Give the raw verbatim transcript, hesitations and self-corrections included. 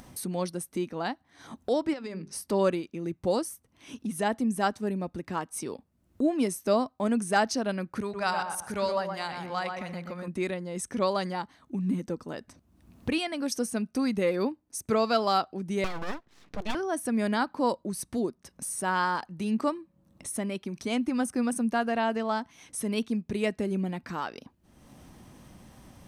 su možda stigle, objavim story ili post i zatim zatvorim aplikaciju. Umjesto onog začaranog kruga scrollanja i lajkanja, komentiranja i scrollanja u nedogled. Prije nego što sam tu ideju sprovela u djelo, podijelila sam je onako usput sa Dinkom, sa nekim klijentima s kojima sam tada radila, sa nekim prijateljima na kavi.